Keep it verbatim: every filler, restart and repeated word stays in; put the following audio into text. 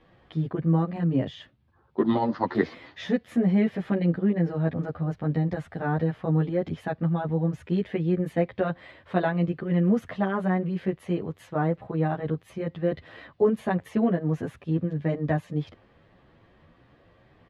Guten Morgen, Herr Miersch. Guten Morgen, Frau Kiss. Schützenhilfe von den Grünen, so hat unser Korrespondent das gerade formuliert. Ich sage nochmal, worum es geht. Für jeden Sektor verlangen die Grünen, muss klar sein, wie viel C O zwei pro Jahr reduziert wird. Und Sanktionen muss es geben, wenn das nicht